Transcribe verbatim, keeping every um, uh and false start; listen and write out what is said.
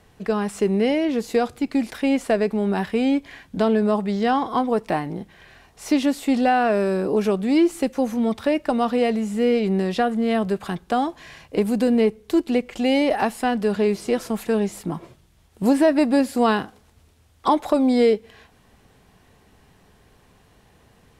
Gaurassé née, je suis horticultrice avec mon mari dans le Morbihan, en Bretagne. Si je suis là euh, aujourd'hui, c'est pour vous montrer comment réaliser une jardinière de printemps et vous donner toutes les clés afin de réussir son fleurissement. Vous avez besoin en premier